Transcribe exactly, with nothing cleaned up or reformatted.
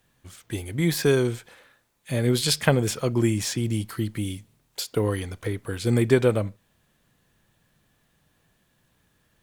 being abusive. And it was just kind of this ugly, seedy, creepy story in the papers. And they did it on